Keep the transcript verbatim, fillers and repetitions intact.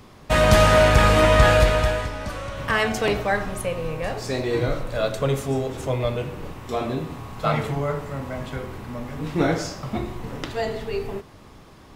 I'm twenty-four from San Diego. San Diego. Uh, twenty-four from London. London. twenty-four from Rancho Cucamonga. Nice. twenty-three from